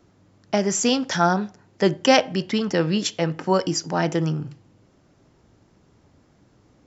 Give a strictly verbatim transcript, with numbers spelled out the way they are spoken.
At the same time, the gap between the rich and poor is widening